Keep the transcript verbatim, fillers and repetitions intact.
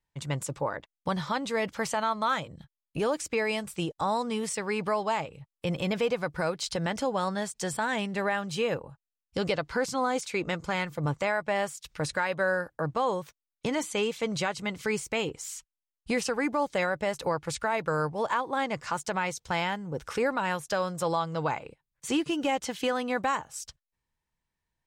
management support, one hundred percent online. You'll experience the all-new Cerebral Way, an innovative approach to mental wellness designed around you. You'll get a personalized treatment plan from a therapist, prescriber, or both in a safe and judgment-free space. Your Cerebral therapist or prescriber will outline a customized plan with clear milestones along the way, so you can get to feeling your best.